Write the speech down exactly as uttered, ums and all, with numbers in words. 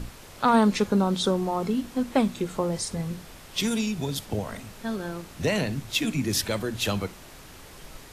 I am Trikononso Maudie, and thank you for listening. Judy was boring. Hello. Then Judy discovered Chumba...